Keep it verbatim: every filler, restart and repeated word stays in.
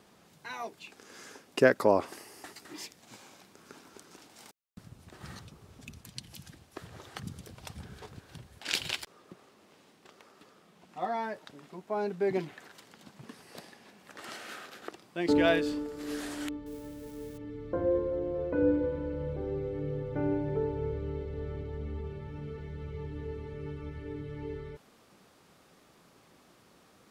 Ouch! Cat claw. All right, go find a big one. Thanks, guys.